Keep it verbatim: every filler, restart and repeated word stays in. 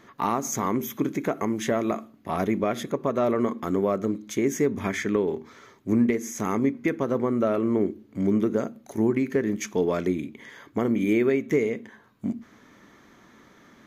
ఆ సాంస్కృతిక అంశాల పారిభాషిక పదాలను అనువాదం చేసే భాషలో ఉండే సామీప్య పదబంధాలను ముందుగా క్రోడీకరించుకోవాలి. మనం ఏవైతే